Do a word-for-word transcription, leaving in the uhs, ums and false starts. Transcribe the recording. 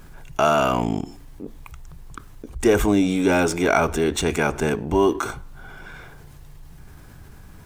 Um, definitely, you guys get out there, check out that book.